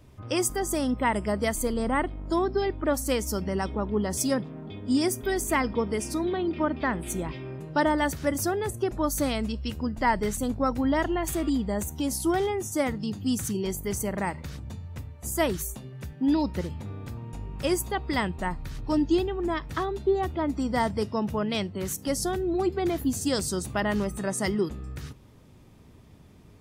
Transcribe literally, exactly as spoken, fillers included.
Esta se encarga de acelerar todo el proceso de la coagulación, y esto es algo de suma importancia para las personas que poseen dificultades en coagular las heridas que suelen ser difíciles de cerrar. seis. Nutre. Esta planta contiene una amplia cantidad de componentes que son muy beneficiosos para nuestra salud.